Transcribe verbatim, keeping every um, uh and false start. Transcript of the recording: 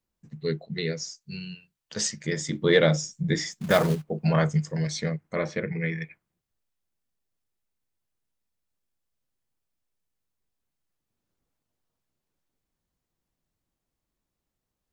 tipo de comidas. Mm, así que si pudieras des- darme un poco más de información para hacerme una idea.